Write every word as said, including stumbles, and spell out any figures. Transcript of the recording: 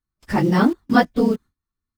ಖನ್ನಾ ಮತ್ತು